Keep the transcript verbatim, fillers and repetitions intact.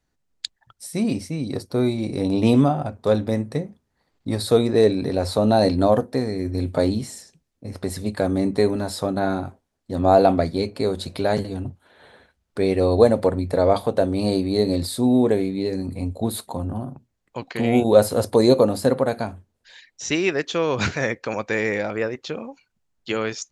Sí, sí, yo estoy en Lima actualmente. Yo soy del- de la zona del norte de- del país, específicamente una zona llamada Lambayeque o Chiclayo, ¿no? Pero bueno, por mi trabajo también he vivido en el sur, he vivido en, en Cusco, ¿no? Ok. ¿Tú has, has podido conocer por acá? Sí, de hecho, como te había dicho, yo